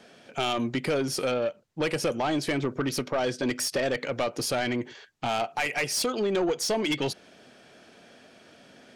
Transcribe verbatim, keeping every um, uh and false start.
um, because, uh, like I said, Lions fans were pretty surprised and ecstatic about the signing. Uh, I, I certainly know what some Eagles